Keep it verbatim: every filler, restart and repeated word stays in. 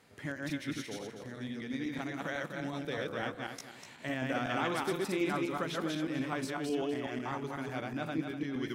parent-teacher store. Apparently you can get any kind of craft you want there, right? And, uh, and I was fifteen, I was a freshman in high school, and I was going to have nothing to do with